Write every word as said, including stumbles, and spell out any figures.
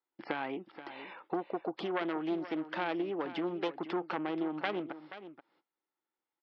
Zai, huku kukiwa na ulinzi mkali, wajumbe kutoka maeneo mbalimbali